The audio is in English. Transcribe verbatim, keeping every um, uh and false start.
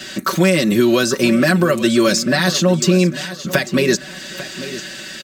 Quinn, who was a member of the U S national team, in fact, made his